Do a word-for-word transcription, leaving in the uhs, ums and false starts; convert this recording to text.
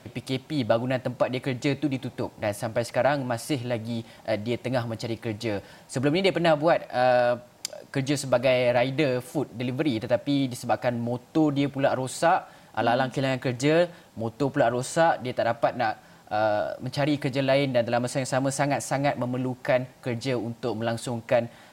P K P bangunan tempat dia kerja tu ditutup dan sampai sekarang masih lagi uh, dia tengah mencari kerja. Sebelum ni dia pernah buat uh, kerja sebagai rider food delivery, tetapi disebabkan motor dia pula rosak, alang-alang kehilangan kerja, motor pula rosak, dia tak dapat nak uh, mencari kerja lain dan dalam masa yang sama sangat-sangat memerlukan kerja untuk melangsungkan